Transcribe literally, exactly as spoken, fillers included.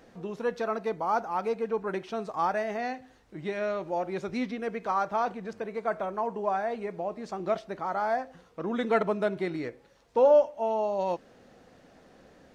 दूसरे चरण के बाद आगे के जो प्रेडिक्शंस आ रहे हैं, ये और ये सतीश जी ने भी कहा था कि जिस तरीके का टर्नआउट हुआ है ये बहुत ही संघर्ष दिखा रहा है रूलिंग गठबंधन के लिए। तो